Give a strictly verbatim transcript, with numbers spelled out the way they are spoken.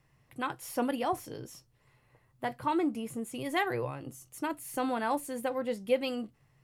not somebody else's. That common decency is everyone's. It's not someone else's that we're just giving